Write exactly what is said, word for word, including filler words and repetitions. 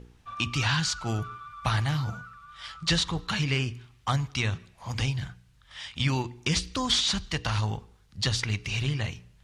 इतिहासको पाना हो जसको कहिल्यै अन्त्य हुँदैन। यो यस्तो सत्यता हो जसले धेरैलाई